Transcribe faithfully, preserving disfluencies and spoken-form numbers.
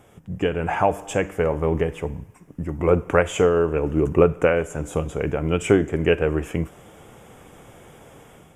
get a health check. They'll, they'll get your, your blood pressure, they'll do a blood test and so on. So I'm not sure you can get everything.